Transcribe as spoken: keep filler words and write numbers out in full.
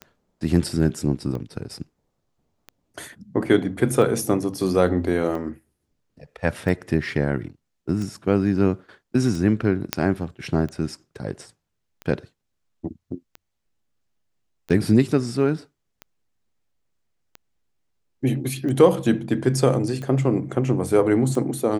sich hinzusetzen und zusammen zu essen. Okay, und die Pizza ist dann sozusagen der. Der perfekte Sharing. Das ist quasi so, das ist simpel, ist einfach, du schneidest es, teilst. Fertig. Denkst du nicht, dass es so ist? Ich, ich, doch, die, die Pizza an sich kann schon, kann schon was, ja, aber die muss dann, muss dann